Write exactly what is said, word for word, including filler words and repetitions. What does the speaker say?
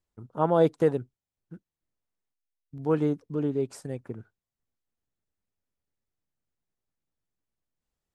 Ama ekledim. Bully, Bully ile ikisini ekledim.